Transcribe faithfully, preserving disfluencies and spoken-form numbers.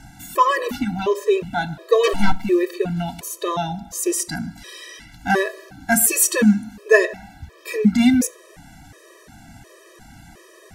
fine if you're wealthy, but God help you if you're not style system. Uh, a system that condemns